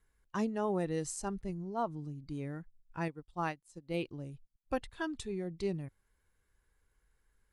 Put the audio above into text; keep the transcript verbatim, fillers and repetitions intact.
"I know it is something lovely, dear," I replied sedately, "but come to your dinner."